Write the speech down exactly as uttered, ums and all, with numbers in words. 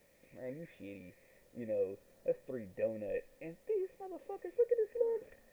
Man, you shitty. You know, that's three donuts. And these motherfuckers, look at this look.